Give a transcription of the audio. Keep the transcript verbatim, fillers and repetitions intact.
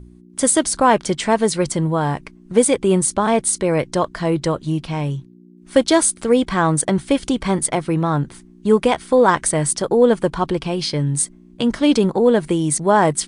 To subscribe to Trevor's written work, visit the inspired spirit dot co dot U K. For just three pounds fifty every month, you'll get full access to all of the publications, including all of these words